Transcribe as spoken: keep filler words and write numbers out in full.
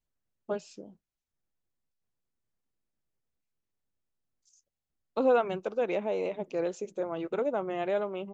Pues sí. O sea, también tratarías ahí de hackear el sistema. Yo creo que también haría lo mismo.